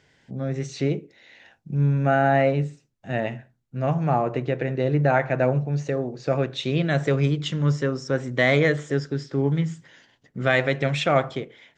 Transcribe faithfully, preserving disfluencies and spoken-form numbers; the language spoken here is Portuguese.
não existir, mas é normal, tem que aprender a lidar, cada um com seu, sua rotina, seu ritmo, seus, suas ideias, seus costumes, vai, vai ter um choque.